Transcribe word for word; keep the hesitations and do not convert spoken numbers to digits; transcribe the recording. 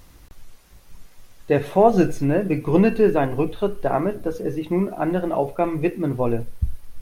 Der Vorsitzende begründete seinen Rücktritt damit, dass er sich nun anderen Aufgaben widmen wolle.